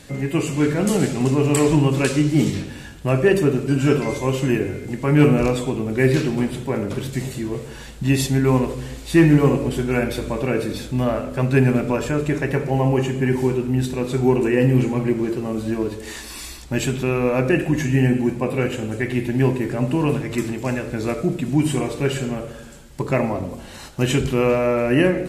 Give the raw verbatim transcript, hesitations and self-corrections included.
Не то чтобы экономить, но мы должны разумно тратить деньги. Но опять в этот бюджет у нас вошли непомерные расходы на газету «Муниципальная перспектива» десять миллионов. семь миллионов мы собираемся потратить на контейнерные площадки, хотя полномочия переходят администрации города, и они уже могли бы это нам сделать. Значит, опять кучу денег будет потрачено на какие-то мелкие конторы, на какие-то непонятные закупки, будет все растащено по карманам. Значит, я